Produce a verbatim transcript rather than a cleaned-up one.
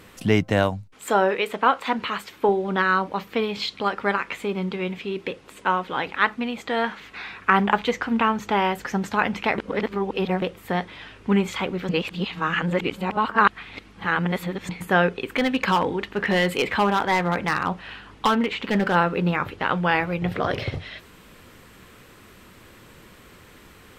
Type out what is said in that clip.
later. So it's about ten past four now. I've finished like relaxing and doing a few bits of like admin stuff, and I've just come downstairs because I'm starting to get rid of all the bits that we need to take with us. So it's going to be cold because it's cold out there right now. I'm literally going to go in the outfit that I'm wearing of like